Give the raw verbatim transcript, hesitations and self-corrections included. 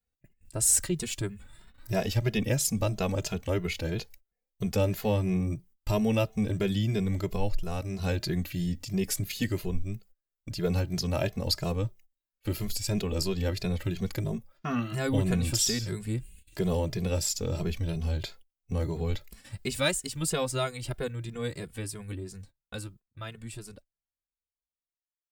Das ist kritisch, Tim. Ja, ich habe mir den ersten Band damals halt neu bestellt und dann vor ein paar Monaten in Berlin in einem Gebrauchtladen halt irgendwie die nächsten vier gefunden. Und die waren halt in so einer alten Ausgabe für fünfzig Cent oder so, die habe ich dann natürlich mitgenommen. Hm. Ja gut, und, kann ich verstehen irgendwie. Genau, und den Rest äh, habe ich mir dann halt neu geholt. Ich weiß, ich muss ja auch sagen, ich habe ja nur die neue Version gelesen. Also meine Bücher sind